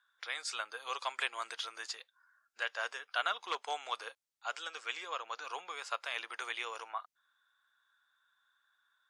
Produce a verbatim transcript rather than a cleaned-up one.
ட்ரெயின்ஸ்லேருந்து ஒரு கம்ப்ளைண்ட் வந்துட்டு இருந்துச்சு. தட் அது டனலுக்குள்ளே போகும்போது அதுலேருந்து வெளியே வரும்போது ரொம்பவே சத்தம் எழுப்பிட்டு வெளியே வருமா.